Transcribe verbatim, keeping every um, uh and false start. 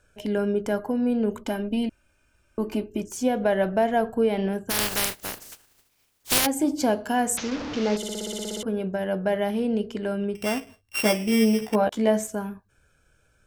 kilomita kumi nukta mbili ukipitia barabara kuu ya Northern Bypass. Kiasi cha kasi kinachochukuliwa kwenye barabara hii ni kilomita sabini kwa kila saa.